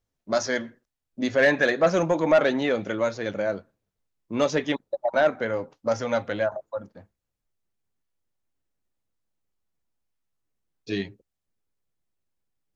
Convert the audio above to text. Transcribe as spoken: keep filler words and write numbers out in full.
Va a ser diferente, va a ser un poco más reñido entre el Barça y el Real. No sé quién va a ganar, pero va a ser una pelea más fuerte. Sí.